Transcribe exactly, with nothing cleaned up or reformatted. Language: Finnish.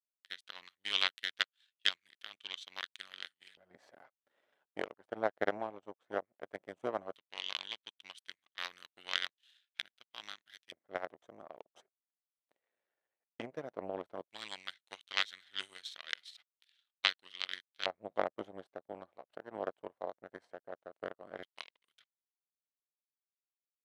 Lääkkeistä on biolääkkeitä ja niitä on tulossa markkinoille vielä lisää. Biologisten lääkkeiden mahdollisuuksia etenkin syövänhoitopuolella on loputtomasti. Raunio-kuvaa ja hänet tapaamme heti lähetyksen aluksi. Internet on mullistanut maailmamme kohtalaisen lyhyessä ajassa. Aikuisilla riittää mukana pysymistä, kun lapset ja nuoret surfaavat netissä ja käyttävät verkon eri palveluita.